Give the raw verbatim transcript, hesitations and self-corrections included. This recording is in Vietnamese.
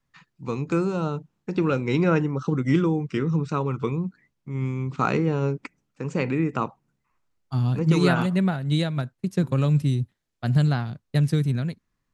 vẫn cứ ờ, nói chung là nghỉ ngơi nhưng mà không được nghỉ luôn, kiểu hôm sau mình vẫn ừm, phải ờ, sẵn sàng để đi tập. Ờ, Nói Như chung em là nhé, nếu mà như em mà thích chơi cầu lông thì bản thân là em chơi thì nó lại